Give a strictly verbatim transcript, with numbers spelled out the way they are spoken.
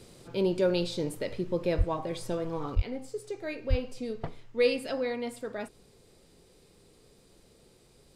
any donations that people give while they're sewing along. And it's just a great way to raise awareness for breast